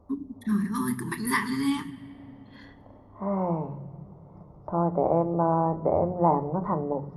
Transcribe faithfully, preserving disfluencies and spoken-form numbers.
Trời ơi, cứ mạnh dạn lên em. Ai, thôi để em, ơ, để em làm nó thành một